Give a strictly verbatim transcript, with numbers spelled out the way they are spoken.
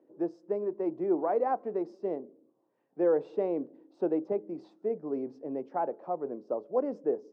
this thing that they do right after they sin. They're ashamed, so they take these fig leaves and they try to cover themselves. What is this?